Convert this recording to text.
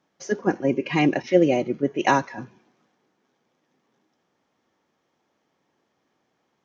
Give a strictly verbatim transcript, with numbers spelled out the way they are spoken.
subsequently became affiliated with the Aka.